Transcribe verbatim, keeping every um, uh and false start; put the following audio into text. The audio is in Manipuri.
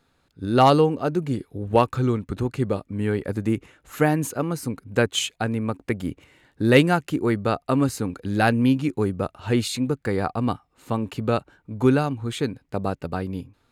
ꯂꯥꯂꯣꯡ ꯑꯗꯨꯒꯤ ꯋꯥꯈꯜꯂꯣꯟ ꯄꯨꯊꯣꯛꯈꯤꯕ ꯃꯤꯑꯣꯏ ꯑꯗꯨꯗꯤ ꯐ꯭ꯔꯥꯟꯁ ꯑꯃꯁꯨꯡ ꯗꯆ ꯑꯅꯤꯃꯛꯇꯒꯤ ꯂꯩꯉꯥꯛꯀꯤ ꯑꯣꯏꯕ ꯑꯃꯁꯨꯡ ꯂꯥꯟꯃꯤꯒꯤ ꯑꯣꯏꯕ ꯍꯩꯁꯤꯡꯕ ꯀꯌꯥ ꯑꯃ ꯐꯪꯈꯤꯕ ꯒꯨꯂꯥꯝ ꯍꯨꯁꯦꯟ ꯇꯕꯥꯇꯕꯥꯏꯅꯤ꯫